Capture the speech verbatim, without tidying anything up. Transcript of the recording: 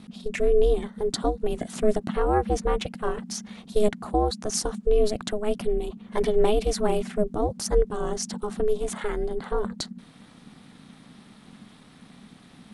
He drew near and told me that through the power of his magic arts, he had caused the soft music to waken me, and had made his way through bolts and bars to offer me his hand and heart.